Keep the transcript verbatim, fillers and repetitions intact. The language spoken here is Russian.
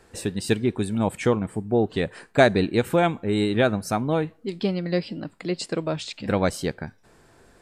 Сегодня Сергей Кузьминов в черной футболке Кабель эф эм. И рядом со мной Евгений Мелехина в клетчатой рубашечке. Дровосека.